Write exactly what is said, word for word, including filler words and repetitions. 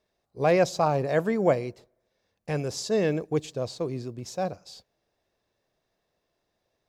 Lay aside every weight and the sin which does so easily beset us.